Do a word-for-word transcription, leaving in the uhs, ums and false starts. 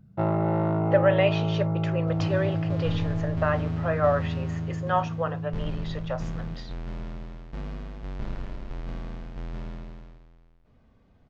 The relationship between material conditions and value priorities is not one of immediate adjustment.